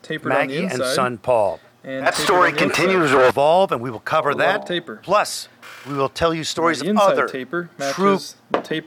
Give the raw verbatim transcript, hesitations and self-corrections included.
tapered Maggie on the inside. And son Paul. And that story continues to evolve, and we will cover that. Taper. Plus, we will tell you stories of other taper true taper